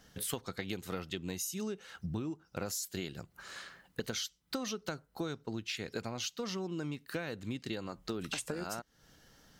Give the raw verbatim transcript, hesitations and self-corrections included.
Сов, как агент враждебной силы, был расстрелян. Это что же такое получается? Это на что же он намекает, Дмитрий Анатольевич? Остается...